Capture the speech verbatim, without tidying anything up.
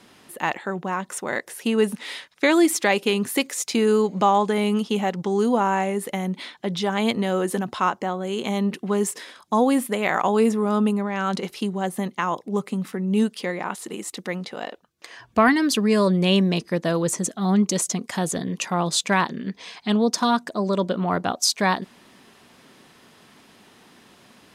at her waxworks. He was fairly striking, six foot two, balding. He had blue eyes and a giant nose and a pot belly, and was always there, always roaming around if he wasn't out looking for new curiosities to bring to it. Barnum's real name maker, though, was his own distant cousin, Charles Stratton, and we'll talk a little bit more about Stratton.